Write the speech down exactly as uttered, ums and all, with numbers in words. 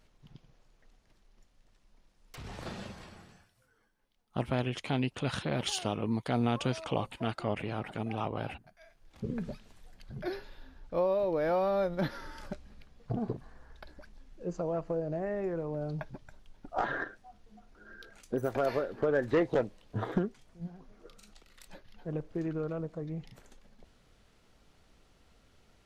Arferid canu clychau ar storm gan nad oedd cloc nac oriawr gan lawer. Oh, weón. Esa weá fue de negro, weón. Esa fue, fue, fue del Jason. El espíritu del Ale está aquí.